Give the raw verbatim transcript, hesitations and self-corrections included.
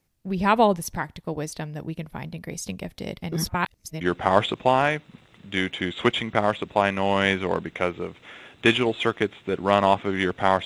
we have all this practical wisdom that we can find in Graced and Gifted. And mm-hmm. your power supply, due to switching power supply noise or because of digital circuits that run off of your power